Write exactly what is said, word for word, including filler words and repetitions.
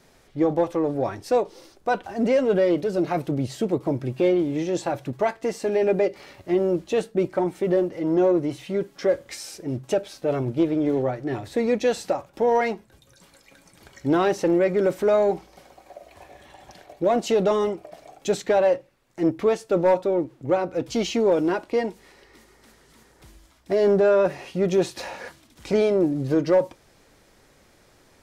your bottle of wine. So, but at the end of the day, it doesn't have to be super complicated. You just have to practice a little bit and just be confident and know these few tricks and tips that I'm giving you right now. So you just start pouring, nice and regular flow. Once you're done, just cut it and twist the bottle, grab a tissue or a napkin, and uh, you just clean the drop